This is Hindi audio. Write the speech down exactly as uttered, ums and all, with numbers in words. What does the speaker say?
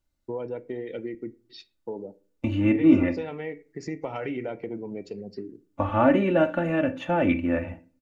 गोवा जाके अभी कुछ होगा। ये मेरे भी हिसाब है। से हमें किसी पहाड़ी इलाके पे घूमने चलना चाहिए। पहाड़ी इलाका यार अच्छा आइडिया है।